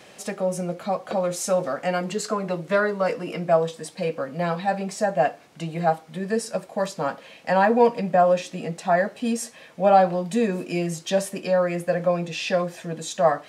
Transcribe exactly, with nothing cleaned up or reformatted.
Goes in the co color silver, and I'm just going to very lightly embellish this paper. Now, having said that, do you have to do this? Of course not. And I won't embellish the entire piece. What I will do is just the areas that are going to show through the star.